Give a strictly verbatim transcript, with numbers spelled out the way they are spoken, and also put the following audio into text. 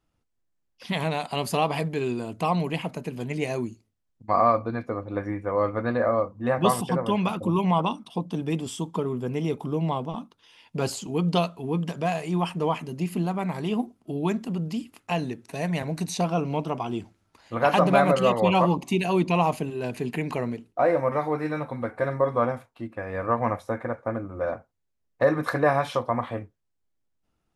انا انا بصراحه بحب الطعم والريحه بتاعت الفانيليا قوي. ما اه الدنيا بتبقى في اللذيذة، هو الفانيليا اه ليها بص طعم كده بس. حطهم بقى كلهم مع بعض، حط البيض والسكر والفانيليا كلهم مع بعض بس، وابدا وابدا بقى ايه، واحده واحده ضيف اللبن عليهم، وانت بتضيف قلب، فاهم يعني؟ ممكن تشغل المضرب عليهم لغاية لحد لما بقى ما يعمل تلاقي في رغوة، رغوه صح؟ كتير قوي طالعه في ال- في الكريم كراميل. ايوه، ما الرغوة دي اللي انا كنت بتكلم برضو عليها في الكيكة، هي الرغوة نفسها كده بتعمل، هي اللي بتخليها هشة وطعمها حلو.